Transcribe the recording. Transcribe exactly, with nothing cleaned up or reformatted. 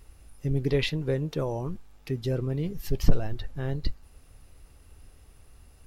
Emigration went on to Germany, Switzerland and